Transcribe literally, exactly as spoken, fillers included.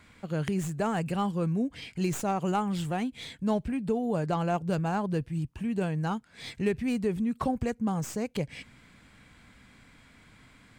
Résidant à Grand Remous, les sœurs Langevin n'ont plus d'eau dans leur demeure depuis plus d'un an. Le puits est devenu complètement sec.